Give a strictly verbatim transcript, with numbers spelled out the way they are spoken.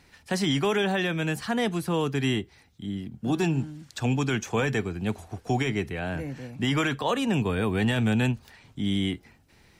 사실 이거를 하려면은 사내 부서들이 이 모든 음. 정보들을 줘야 되거든요. 고, 고객에 대한. 네네. 근데 이거를 꺼리는 거예요. 왜냐하면은 이